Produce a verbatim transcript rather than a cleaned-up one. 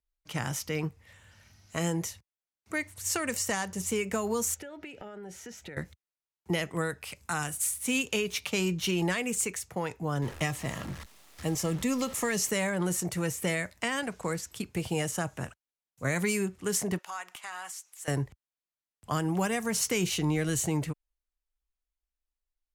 casting. And we're sort of sad to see it go. We'll still be on the sister network, uh, C H K G ninety-six point one F M. And so do look for us there and listen to us there. And, of course, keep picking us up at wherever you listen to podcasts and on whatever station you're listening to